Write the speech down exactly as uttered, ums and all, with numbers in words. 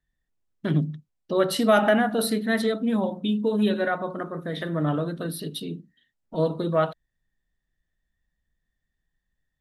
तो अच्छी बात है ना, तो सीखना चाहिए अपनी हॉबी को ही, अगर आप अपना प्रोफेशन बना लोगे तो इससे अच्छी और कोई बात